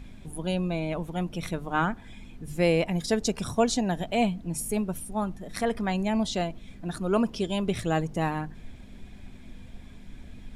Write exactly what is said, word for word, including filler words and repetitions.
עוברים, עוברים כחברה, ואני חושבת שככל שנראה, נשים בפרונט, חלק מהעניין הוא שאנחנו לא מכירים בכלל את ה...